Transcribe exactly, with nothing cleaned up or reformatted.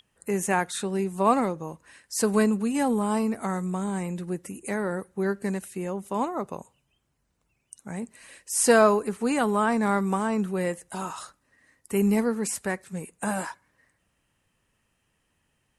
is actually vulnerable. So when we align our mind with the error, we're going to feel vulnerable, right? So if we align our mind with, oh, they never respect me, ugh,